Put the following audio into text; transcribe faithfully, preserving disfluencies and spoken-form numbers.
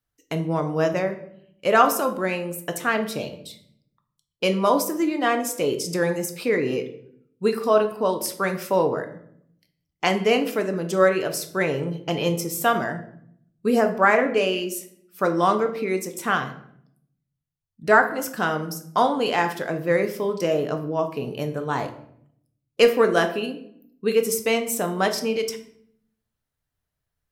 and warm weather, it also brings a time change. In most of the United States during this period, we quote unquote spring forward. And then for the majority of spring and into summer, we have brighter days for longer periods of time. Darkness comes only after a very full day of walking in the light. If we're lucky, we get to spend some much needed time